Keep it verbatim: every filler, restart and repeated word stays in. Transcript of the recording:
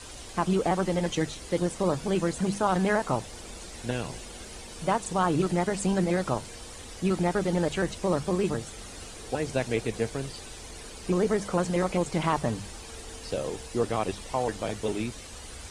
Have you ever been in a church that was full of believers who saw a miracle? No. That's why you've never seen a miracle. You've never been in a church full of believers. Why does that make a difference? Believers cause miracles to happen. So, your God is powered by belief?